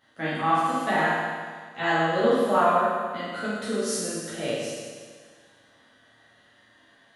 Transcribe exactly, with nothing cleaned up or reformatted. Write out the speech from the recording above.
Drain off the fat, add a little flour, and cook to a smooth paste.